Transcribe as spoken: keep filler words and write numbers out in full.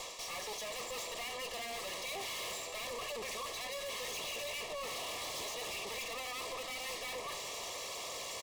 Auto चालक को अस्पताल में कराया भर्ती। कानपुर के बिठूर थाने में दर्ज की गई रिपोर्ट। इससे बड़ी खबर आपको बता रहे हैं। कानपुर